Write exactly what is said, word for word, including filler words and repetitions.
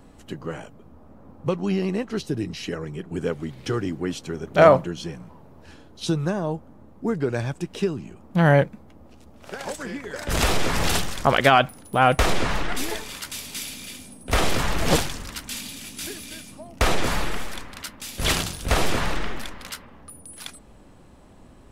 to grab. But we ain't interested in sharing it with every dirty waster that oh. wanders in. So now, we're gonna have to kill you. Alright. Over here. Oh my god, loud.